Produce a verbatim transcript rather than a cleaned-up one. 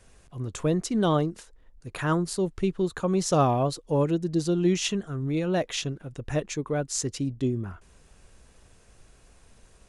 On the twenty-ninth, the Council of People's Commissars ordered the dissolution and re-election of the Petrograd City Duma.